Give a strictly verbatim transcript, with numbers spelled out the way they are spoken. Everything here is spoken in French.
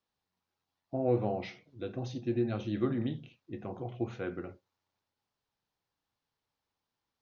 En revanche, la densité d'énergie volumique est encore trop faible.